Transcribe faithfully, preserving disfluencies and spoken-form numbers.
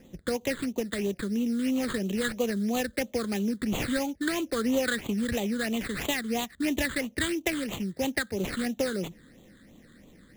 que cincuenta y ocho mil niños en riesgo de muerte por malnutrición no han podido recibir la ayuda necesaria, mientras el treinta y el cincuenta por ciento de los